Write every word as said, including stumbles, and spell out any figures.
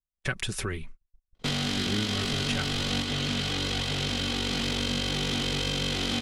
Chapter three. The Room Over the Chapel.